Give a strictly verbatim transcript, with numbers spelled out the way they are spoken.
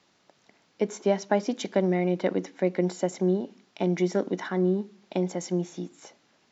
it's their spicy chicken marinated with fragrant sesame and drizzled with honey and sesame seeds